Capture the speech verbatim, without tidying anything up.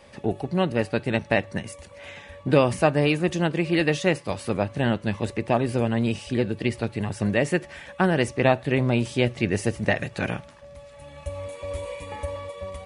ukupno dvesta petnaest. Do sada je izlečeno tri hiljade šest osoba, trenutno je hospitalizovano njih hiljadu trista osamdeset, a na respiratorima ih je trideset devet.